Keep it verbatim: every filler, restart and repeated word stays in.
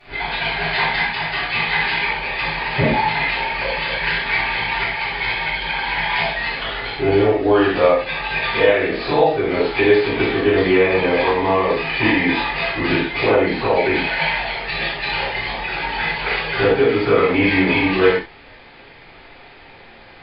And don't worry about adding salt in this case because we're going to be adding a Romano cheese, which is plenty salty. So I put this at a medium heat right